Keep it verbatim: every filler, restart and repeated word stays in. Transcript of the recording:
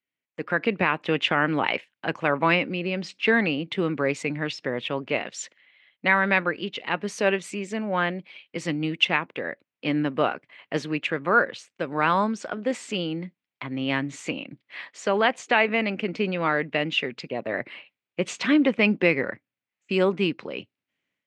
The Crooked Path to a Charmed Life, a clairvoyant medium's journey to embracing her spiritual gifts. Now remember, each episode of season one is a new chapter in the book as we traverse the realms of the seen and the unseen. So let's dive in and continue our adventure together. It's time to think bigger, feel deeply,